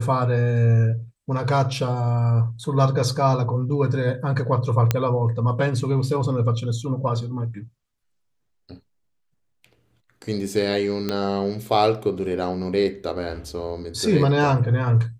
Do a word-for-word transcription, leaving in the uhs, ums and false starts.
fare una caccia su larga scala con due, tre, anche quattro falchi alla volta, ma penso che queste cose non le faccia nessuno quasi ormai più. Quindi se hai un, un falco durerà un'oretta, penso, Sì, ma mezz'oretta. neanche, neanche.